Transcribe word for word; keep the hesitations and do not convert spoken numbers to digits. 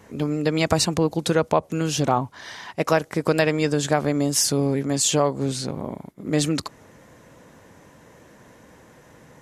do, da minha paixão pela cultura pop no geral. É claro que quando era miúda eu jogava imenso, imensos jogos, ou mesmo de